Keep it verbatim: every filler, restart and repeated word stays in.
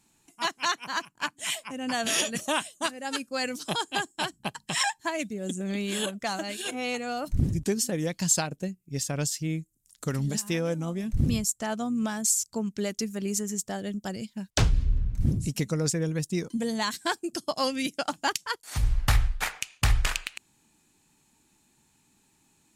Era nada, no era mi cuerpo. Ay, Dios mío, caballero. ¿Te gustaría casarte y estar así con un claro. vestido de novia? Mi estado más completo y feliz es estar en pareja. ¿Y qué color sería el vestido? Blanco, obvio.